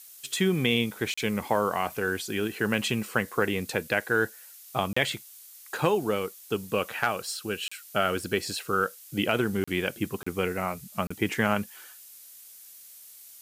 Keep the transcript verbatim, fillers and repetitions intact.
two main Christian horror authors that you'll hear mentioned, Frank Peretti and Ted Decker. Um, they actually co-wrote the book House, which uh, was the basis for the other movie that people could have voted on on the Patreon.